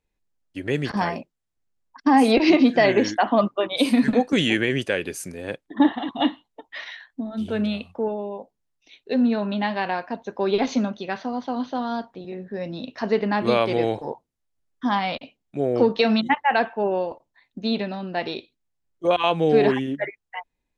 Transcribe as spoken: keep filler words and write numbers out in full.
夢みたい。はい。はい、すご夢みたいでしく、た、本当に。すごく夢みたいですね。本当に、いいな。こう、海を見ながら、かつ、こう、ヤシの木がさわさわさわっていう風に風でなうわ、びいてる、もこうはい、う、もう、光景を見いながら、こう、ビール飲んだりうわ、プールもう、い入ったりみたい